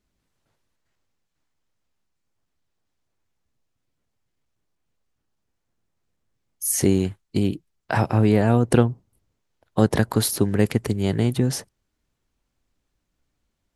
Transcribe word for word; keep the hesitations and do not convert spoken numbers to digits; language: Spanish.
Sí, y ha- había otro, otra costumbre que tenían ellos